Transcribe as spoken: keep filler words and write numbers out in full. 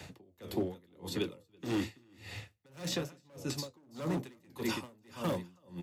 på tåg och så vidare. Mm. Men här känns det som att skolan inte riktigt går hand i hand